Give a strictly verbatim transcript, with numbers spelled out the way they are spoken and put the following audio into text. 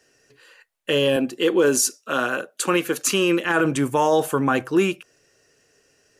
And it was uh, twenty fifteen Adam Duvall for Mike Leake.